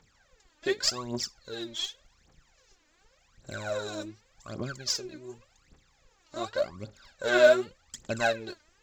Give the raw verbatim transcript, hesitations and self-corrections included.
Pixels, Edge. Um, I might miss something more. I can't remember. Um, and then